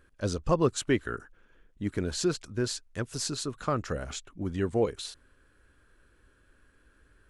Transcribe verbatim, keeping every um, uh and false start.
As a public speaker, you can assist this emphasis of contrast with your voice.